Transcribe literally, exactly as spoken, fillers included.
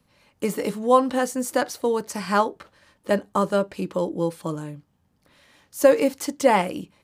is that if one person steps forward to help, then other people will follow. So if today